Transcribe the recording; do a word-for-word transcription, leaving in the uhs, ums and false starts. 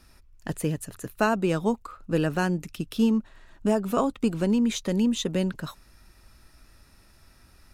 עצי הצפצפה בירוק ולבן דקיקים, והגבעות בגוונים משתנים שבין כחול.